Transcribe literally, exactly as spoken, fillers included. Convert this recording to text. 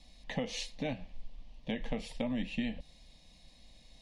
Koster. Det koster mye.